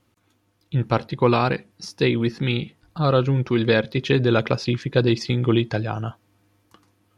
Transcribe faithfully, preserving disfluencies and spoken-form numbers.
In particolare, "Stay with Me" ha raggiunto il vertice della classifica dei singoli italiana.